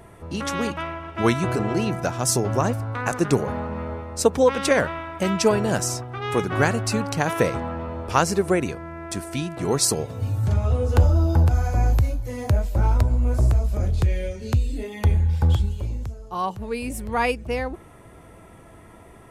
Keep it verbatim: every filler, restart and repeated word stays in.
each week, where you can leave the hustle of life at the door. So pull up a chair and join us for the Gratitude Cafe, positive radio to feed your soul. Always right there.